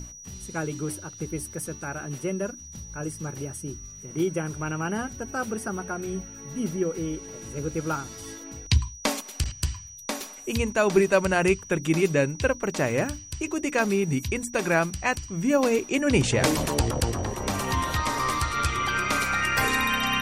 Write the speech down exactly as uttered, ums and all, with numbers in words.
sekaligus aktivis kesetaraan gender, Kalis Mardiasi. Jadi jangan kemana-mana, tetap bersama kami di V O A Executive Lounge. Ingin tahu berita menarik, terkini, dan terpercaya? Ikuti kami di Instagram at V O A Indonesia.